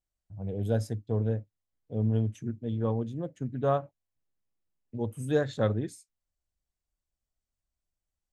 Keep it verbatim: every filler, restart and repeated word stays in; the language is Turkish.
Hani özel sektörde ömrümü çürütme gibi amacım yok. Çünkü daha otuzlu yaşlardayız.